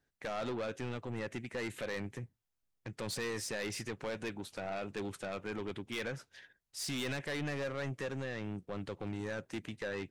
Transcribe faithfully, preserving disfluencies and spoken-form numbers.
cada lugar tiene una comida típica diferente. Entonces ahí sí te puedes degustar, degustar de lo que tú quieras. Si bien acá hay una guerra interna en cuanto a comida típica y